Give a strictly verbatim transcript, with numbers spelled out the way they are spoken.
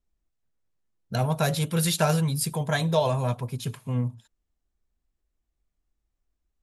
Dá vontade de ir para os Estados Unidos e comprar em dólar lá, porque, tipo, com